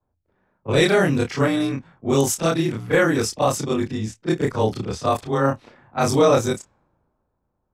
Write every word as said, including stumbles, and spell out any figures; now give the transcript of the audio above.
Later in the training, we'll study the various possibilities typical to the software, as well as its